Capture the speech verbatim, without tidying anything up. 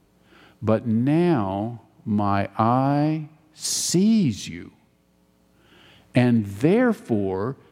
But now my eye sees you, and therefore